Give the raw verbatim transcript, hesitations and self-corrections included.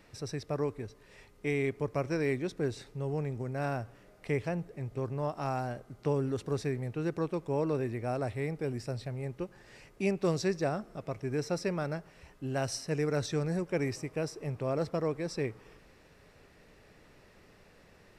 estas seis parroquias. Eh, por parte de ellos, pues no hubo ninguna queja en, en torno a todos los procedimientos de protocolo, de llegada a la gente, del distanciamiento, y entonces ya, a partir de esta semana, las celebraciones eucarísticas en todas las parroquias se